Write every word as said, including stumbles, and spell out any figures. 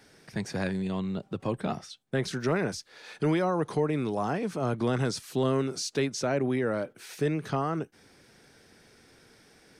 Thanks for having me on the podcast. Thanks for joining us. And we are recording live. Uh, Glenn has flown stateside. We are at FinCon.